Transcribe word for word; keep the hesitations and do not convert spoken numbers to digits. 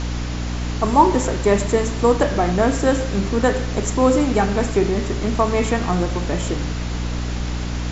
Among the suggestions floated by nurses included exposing younger students to information on the profession.